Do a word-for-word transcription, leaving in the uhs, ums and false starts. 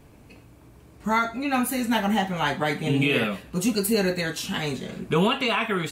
You know what I'm saying? It's not going to happen like right then and yeah. there. But you could tell that they're changing. The one thing I can